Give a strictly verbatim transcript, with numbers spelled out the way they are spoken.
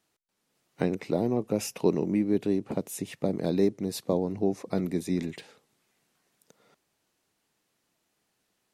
Ein kleiner Gastronomiebetrieb hat sich beim Erlebnisbauernhof angesiedelt.